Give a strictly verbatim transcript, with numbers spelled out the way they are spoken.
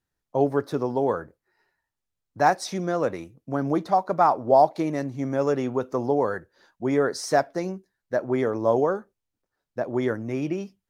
over to the Lord. That's humility. When we talk about walking in humility with the Lord, we are accepting that we are lower, that we are needy,